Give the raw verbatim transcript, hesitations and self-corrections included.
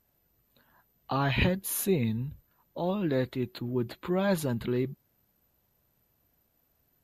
I had seen all that it would presently